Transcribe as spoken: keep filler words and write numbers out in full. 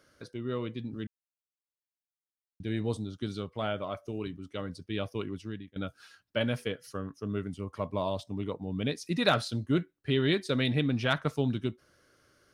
let's be real, he didn't really do. He wasn't as good as a player that I thought he was going to be. I thought he was really going to benefit from, from moving to a club like Arsenal. We got more minutes. He did have some good periods. I mean, him and Xhaka formed a good